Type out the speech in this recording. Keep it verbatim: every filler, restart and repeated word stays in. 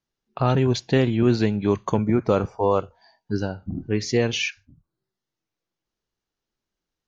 Are you still using your computer for the research?